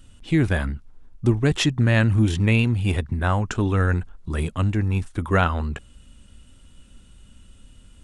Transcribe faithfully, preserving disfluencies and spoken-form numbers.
Here, then, the wretched man whose name he had now to learn lay underneath the ground,